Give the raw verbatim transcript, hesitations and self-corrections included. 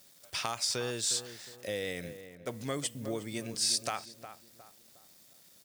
passes. Um, the most worrying stat